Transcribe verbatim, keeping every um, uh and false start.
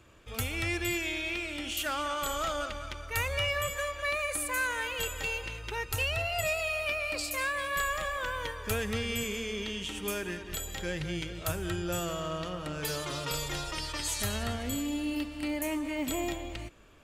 कहीं ईश्वर कहीं अल्लाह।